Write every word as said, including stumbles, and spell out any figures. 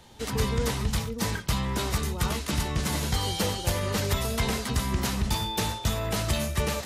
Depois eu edito o áudio.